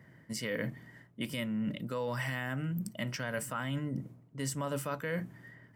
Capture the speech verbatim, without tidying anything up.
here. You can go ham and try to find this motherfucker.